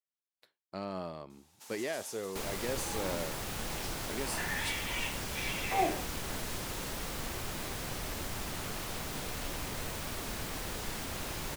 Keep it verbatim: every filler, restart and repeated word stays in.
Um, but yeah, so I guess, uh, I guess.